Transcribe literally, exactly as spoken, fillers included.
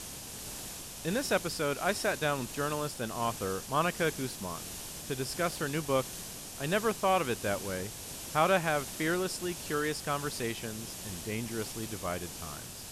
In this episode, I sat down with journalist and author Monica Guzman to discuss her new book, I Never Thought of It That Way, How to Have Fearlessly Curious Conversations in Dangerously Divided Times.